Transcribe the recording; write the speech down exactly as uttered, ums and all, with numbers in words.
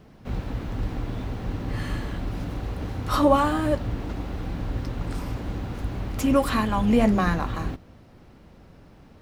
เพราะว่า ที่ลูกค้าร้องเรียนมาเหรอคะ?